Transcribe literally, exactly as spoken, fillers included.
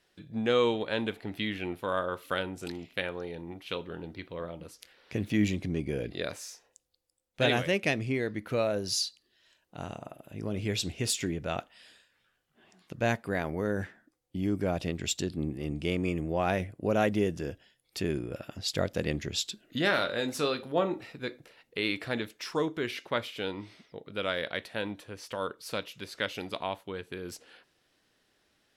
no end of confusion for our friends and family and children and people around us. Confusion can be good. Yes. But anyway. I think I'm here because uh, you want to hear some history about the background, where you got interested in, in gaming and why, what I did to, to uh, start that interest. Yeah. And so like one, the, a kind of tropish question that I, I tend to start such discussions off with is,